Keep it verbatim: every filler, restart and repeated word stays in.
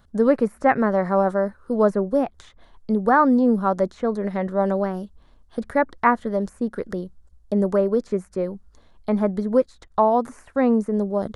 The wicked stepmother, however, who was a witch, and well knew how the children had run away, had crept after them secretly, in the way witches do, and had bewitched all the springs in the wood.